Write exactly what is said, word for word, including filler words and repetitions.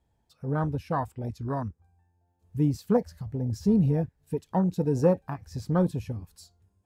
around the shaft later on. These flex couplings seen here fit onto the Z-axis motor shafts.